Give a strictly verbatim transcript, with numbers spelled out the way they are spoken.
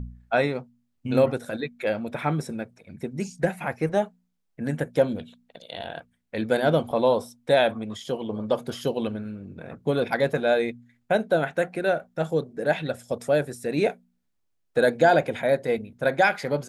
ايوه، اللي هو مم. بتخليك متحمس انك يعني تديك دفعه كده ان انت تكمل يعني. آه، البني ادم خلاص تعب من الشغل، من ضغط الشغل، من كل الحاجات اللي عليه. فانت محتاج كده تاخد رحله في خطفايه في السريع، ترجع لك الحياه تاني، ترجعك شباب